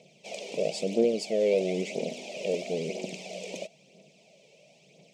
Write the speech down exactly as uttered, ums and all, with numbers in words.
Yeah, so blue is very unusual, I agree.